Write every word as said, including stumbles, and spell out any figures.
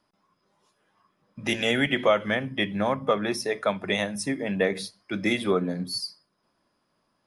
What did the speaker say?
The Navy Department did not publish a comprehensive index to these volumes.